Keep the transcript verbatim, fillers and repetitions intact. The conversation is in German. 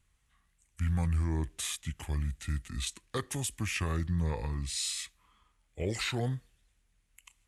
Wie man hört, die Qualität ist etwas bescheidener als auch schon.